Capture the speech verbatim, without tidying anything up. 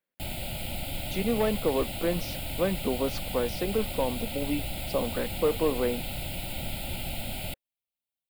Genuine covered Prince Went Dover Square single from the movie soundtrack Purple Rain.